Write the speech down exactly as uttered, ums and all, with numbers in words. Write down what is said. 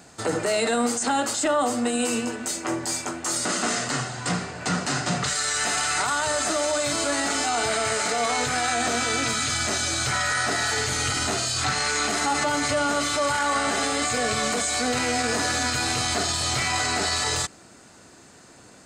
if they don't touch on me. Eyes are weeping, eyes are red. A bunch of flowers in the street.